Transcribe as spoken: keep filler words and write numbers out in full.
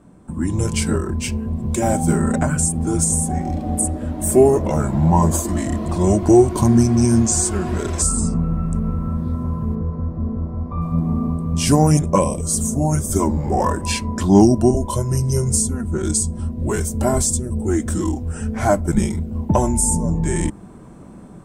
Arena Church, gather as the saints for our monthly Global Communion service. Join us for the March Global Communion service with Pastor Kweku happening on Sunday,